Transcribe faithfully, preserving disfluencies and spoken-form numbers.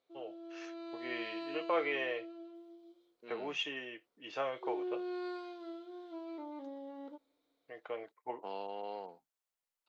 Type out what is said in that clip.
어. 거기 일 박에 음. 백오십 이상일 거거든. 그러니깐 거 어.